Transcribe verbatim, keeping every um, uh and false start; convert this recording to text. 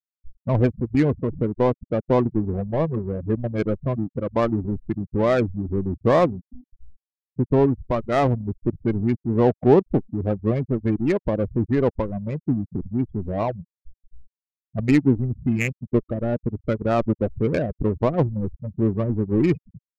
Não recebiam os sacerdotes católicos romanos a remuneração de trabalhos espirituais e religiosos? Se todos pagávamos por serviços ao corpo, que razões haveria para fugir ao pagamento de serviços à alma? Amigos inscientes do caráter sagrado da fé aprovavam as conclusões egoístas.